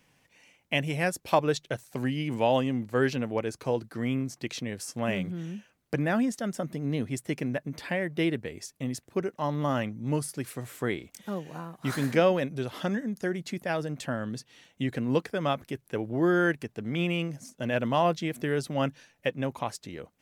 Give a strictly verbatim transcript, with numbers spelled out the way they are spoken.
And he has published a three-volume version of what is called Green's Dictionary of Slang. Mm-hmm. But now he's done something new. He's taken that entire database and he's put it online mostly for free. Oh, wow. You can go and there's one hundred thirty-two thousand terms. You can look them up, get the word, get the meaning, an etymology if there is one, at no cost to you.